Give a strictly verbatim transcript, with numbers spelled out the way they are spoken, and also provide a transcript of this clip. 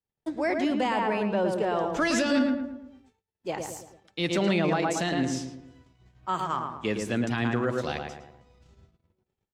Where do bad rainbows go? Prison! Yes. It's only a light sentence. Aha. Gives them time to reflect.